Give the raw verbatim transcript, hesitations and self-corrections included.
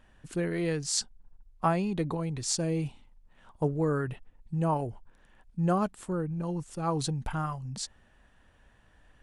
If there is, I ain't a-going to say a word. No, not for no thousand pounds.